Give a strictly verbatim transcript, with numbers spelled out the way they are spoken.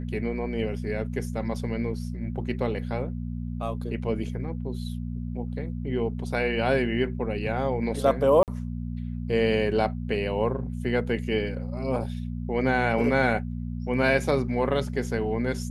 aquí en una universidad que está más o menos un poquito alejada. Ah, ok. Y pues dije, no, pues, ok. Y yo, pues, ha de, ha de vivir por allá o no ¿Y sé. ¿La peor? Eh, la peor, fíjate que uh, una, una, una de esas morras que según es